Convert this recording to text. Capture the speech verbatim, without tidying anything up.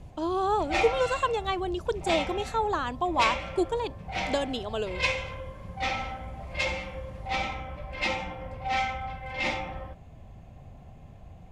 เออกูไม่รู้จะทำยังไงวันนี้คุณเจก็ไม่เข้าร้านปะวะกูก็เลยเดินหนีออกมาเลย